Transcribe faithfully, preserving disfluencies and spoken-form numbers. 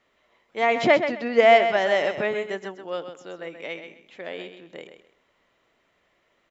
Yeah, I tried to do that, but like apparently it doesn't work. So like I try to like